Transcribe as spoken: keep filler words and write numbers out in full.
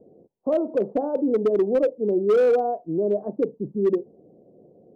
holko saabi nder wuro ina yeewa ñande aset sisiiɗe